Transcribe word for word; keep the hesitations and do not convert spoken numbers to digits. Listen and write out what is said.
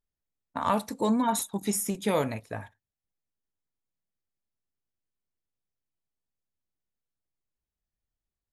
Artık onlar sofistike örnekler.